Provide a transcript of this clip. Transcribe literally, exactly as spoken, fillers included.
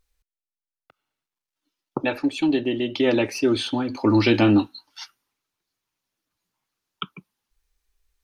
La fonction des délégués à l'accès aux soins est prolongée d'un an.